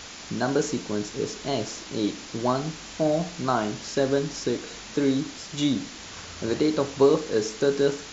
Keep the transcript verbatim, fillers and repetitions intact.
Number sequence is S eight one four nine seven six three G and the date of birth is thirtieth